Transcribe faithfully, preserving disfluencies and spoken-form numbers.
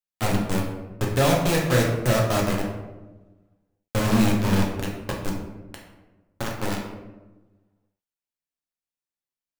Um, but don't be afraid to tell others.